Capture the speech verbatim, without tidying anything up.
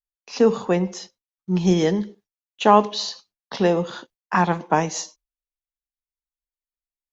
lluwchwynt, nghyn, jobs, clywch, arfbais